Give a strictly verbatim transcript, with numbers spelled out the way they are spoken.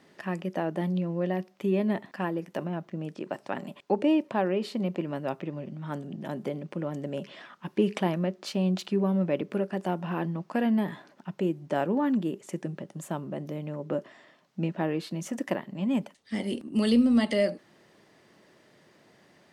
කාගෙත් අවධානය යොමු වෙලා තියෙන කාලයක තමයි අපි මේ ජීවත් වන්නේ. ඔබේ පර්යේෂණය පිළිබඳව අපිට මුලින්ම හඳුන්වා දෙන්න පුළුවන්ද මේ අපි climate change කිව්වම වැඩිපුර කතා බහ නොකරන අපේ දරුවන්ගේ සිතුම් පැතුම් සම්බන්ධයෙන් ඔබ මේ පර්යේෂණය සිදු කරන්නේ නේද? හරි. මුලින්ම මට